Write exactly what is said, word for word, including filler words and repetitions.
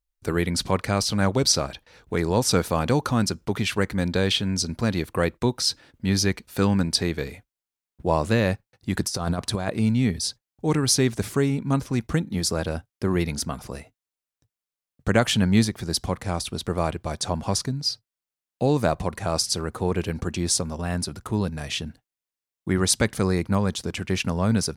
The Readings podcast on our website, where you'll also find all kinds of bookish recommendations and plenty of great books, music, film and T V. While there, you could sign up to our e-news or to receive the free monthly print newsletter, The Readings Monthly. Production and music for this podcast was provided by Tom Hoskins. All of our podcasts are recorded and produced on the lands of the Kulin Nation. We respectfully acknowledge the traditional owners of